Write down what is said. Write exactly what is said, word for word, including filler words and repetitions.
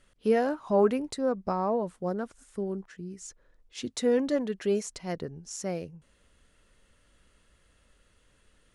Here, holding to a bough of one of the thorn trees, she turned and addressed Haddon, saying,